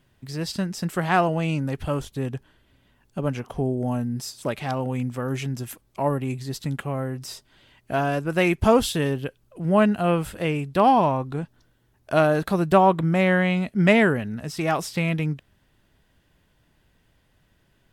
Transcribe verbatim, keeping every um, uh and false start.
existence. And for Halloween, they posted a bunch of cool ones, like Halloween versions of already existing cards. Uh, but they posted one of a dog, uh, it's called the dog Marin. Marin. It's the outstanding